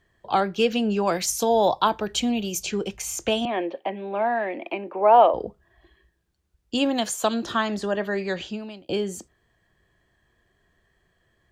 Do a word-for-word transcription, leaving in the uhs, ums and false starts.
are giving your soul opportunities to expand and learn and grow. Even if sometimes whatever your human is